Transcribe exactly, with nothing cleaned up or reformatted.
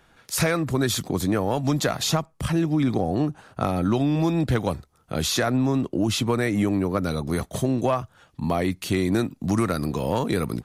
사연 보내실 곳은요. 문자 샵 팔구일공, 아, 롱문 백 원, 아, 샷문 오십 원의 이용료가 나가고요. 콩과 마이케이는 무료라는 거 여러분